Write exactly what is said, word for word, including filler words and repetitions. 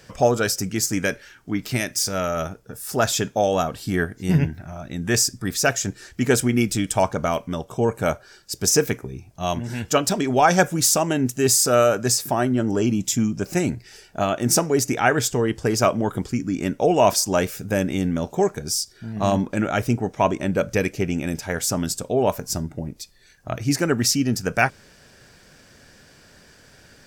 Apologize to Gisli that we can't uh, flesh it all out here in mm-hmm. uh, in this brief section because we need to talk about Melkorka specifically. Um, mm-hmm. John, tell me, why have we summoned this uh, this fine young lady to the thing? Uh, in some ways, the Iris story plays out more completely in Olaf's life than in Melkorka's. Mm-hmm. Um, and I think we'll probably end up dedicating an entire summons to Olaf at some point. Uh, he's going to recede into the back.